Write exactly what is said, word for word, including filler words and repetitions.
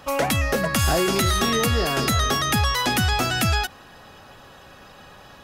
I miss you.